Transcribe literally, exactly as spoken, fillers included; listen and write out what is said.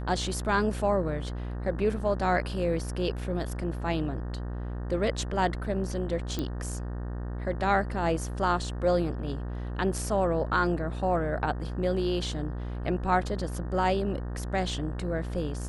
As she sprang forward, her beautiful dark hair escaped from its confinement. The rich blood crimsoned her cheeks. Her dark eyes flashed brilliantly, and sorrow, anger, horror at the humiliation imparted a sublime expression to her face.